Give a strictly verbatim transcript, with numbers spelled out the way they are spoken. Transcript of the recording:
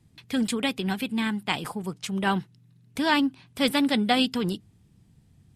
thường trú Đài Tiếng nói Việt Nam tại khu vực Trung Đông. Thưa anh, thời gian gần đây Thổ Nhĩ